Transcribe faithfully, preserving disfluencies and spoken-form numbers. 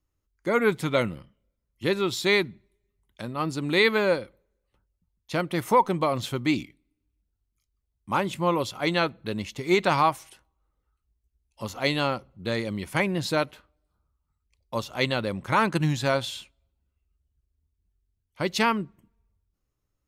Goude te doen. Jezus zei, in unserem Leben kommt die Vorken bei uns vorbei. Manchmal als einer, der nicht zu eten hat, als einer, der im Gefängnis hat, als einer, der im Krankenhaus ist. Er kommt